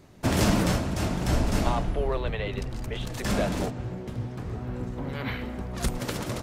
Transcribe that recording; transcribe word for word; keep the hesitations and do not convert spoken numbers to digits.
Op four eliminated. Mission successful.